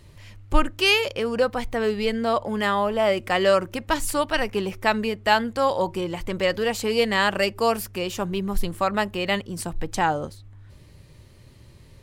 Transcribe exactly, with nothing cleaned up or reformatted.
¿Por qué Europa está viviendo una ola de calor? ¿Qué pasó para que les cambie tanto o que las temperaturas lleguen a récords que ellos mismos informan que eran insospechados?